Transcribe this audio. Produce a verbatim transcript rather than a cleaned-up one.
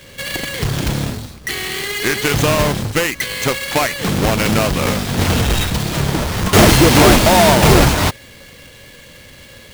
It is our fate to fight one another. With my all.